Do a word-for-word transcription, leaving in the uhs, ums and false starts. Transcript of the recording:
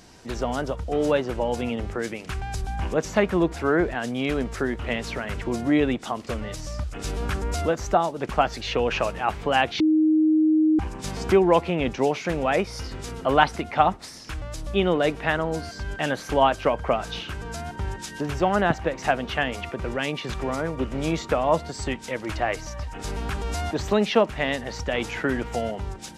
Designs are always evolving and improving. Let's take a look through our new improved pants range. We're really pumped on this. Let's start with the classic Shore Shot, our flagship. Still rocking a drawstring waist, elastic cuffs, inner leg panels, and a slight drop crutch. The design aspects haven't changed, but the range has grown with new styles to suit every taste. The slingshot pant has stayed true to form.